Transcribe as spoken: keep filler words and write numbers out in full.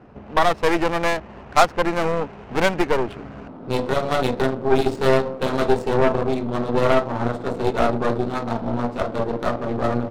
મારા શહેરીજનોને ખાસ કરીને હું વિનંતી કરું છું. નેત્રંગમાં નેત્રંગ પોલીસ તેમજ સેવાભાવી યુવાનો દ્વારા મહારાષ્ટ્ર સહિત આજુબાજુના ગામોમાં ચાલતા જતા પરિવારોને